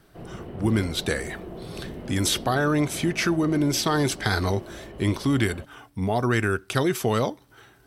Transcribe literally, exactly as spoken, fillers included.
Women's Day. The Inspiring Future Women in Science panel included moderator Kelly Foyle,